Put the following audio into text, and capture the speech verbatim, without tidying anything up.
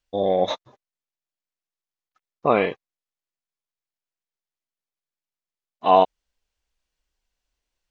おー、はい。あ